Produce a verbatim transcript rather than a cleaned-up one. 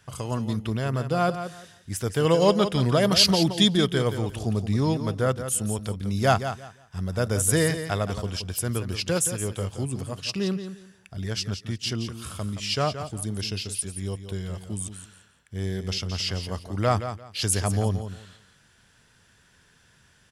אחרון בנתוני המדד, יסתתר לו עוד נתון, אולי המשמעותי ביותר עבור תחום הדיור, מדד תשומות הבנייה. המדד הזה עלה בחודש דצמבר בשתי עשיריות האחוז, ובכך השלים עלייה שנתית של חמישה אחוזים ושש עשיריות האחוז בשנה שעברה כולה, שזה המון.